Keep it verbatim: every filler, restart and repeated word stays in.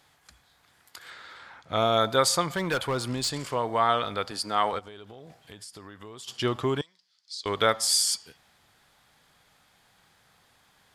Uh, there's something that was missing for a while and that is now available. It's the reverse geocoding. So that's